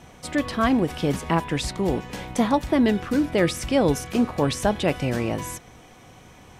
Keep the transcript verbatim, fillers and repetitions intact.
extra time with kids after school to help them improve their skills in core subject areas.